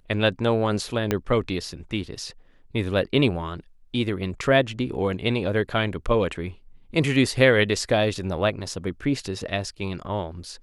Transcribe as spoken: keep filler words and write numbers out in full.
And let no one slander Proteus and Thetis, neither let anyone, either in tragedy or in any other kind of poetry, introduce Hera disguised in the likeness of a priestess asking an alms,